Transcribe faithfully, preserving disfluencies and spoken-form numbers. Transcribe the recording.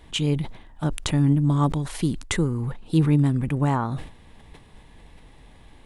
Rigid, upturned marble feet, too, he remembered well.